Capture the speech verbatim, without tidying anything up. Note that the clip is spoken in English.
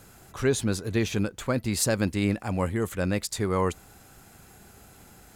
Christmas edition twenty seventeen, and we're here for the next two hours.